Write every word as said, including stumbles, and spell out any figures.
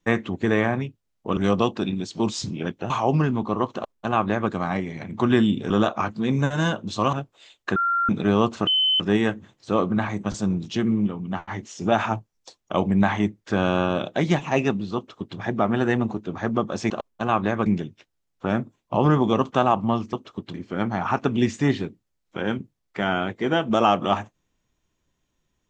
وكده يعني، والرياضات السبورتس اللي لعبتها عمري ما جربت العب لعبه جماعيه. يعني كل ال... لا عكم ان انا بصراحه كان رياضات فرديه، سواء من ناحيه مثلا الجيم، لو من ناحيه السباحه، او من ناحيه آه، اي حاجه بالظبط كنت بحب اعملها. دايما كنت بحب ابقى سيك العب لعبه سنجل، فاهم؟ عمري ما جربت العب مالتي، بالظبط كنت فاهم، حتى بلاي ستيشن، فاهم؟ ك- كده بلعب لوحدي.